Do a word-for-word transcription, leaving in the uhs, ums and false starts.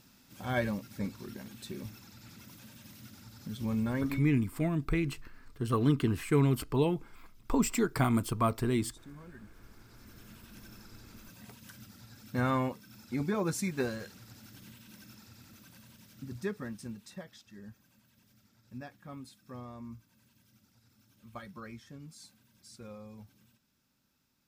I don't think we're going to. There's one ninety. Our community forum page. There's a link in the show notes below. Post your comments about today's. two hundred. Now, you'll be able to see the the difference in the texture, and that comes from vibrations. So